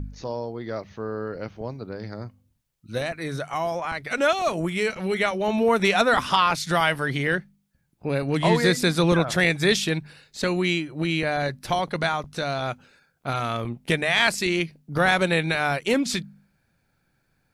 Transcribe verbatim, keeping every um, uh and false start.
That's all we got for F one today, huh? That is all I got. No, we we got one more. The other Haas driver here. We'll, we'll use oh, yeah, this as a little yeah. transition. So we we uh, talk about uh, um, Ganassi grabbing an uh, IMSA